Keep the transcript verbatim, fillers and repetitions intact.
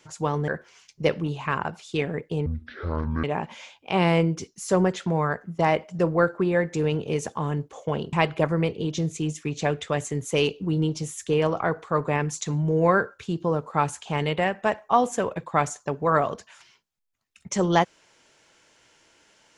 wellness that we have here in Canada, and so much more, that the work we are doing is on point. Had government agencies reach out to us and say, we need to scale our programs to more people across Canada, but also across the world, to let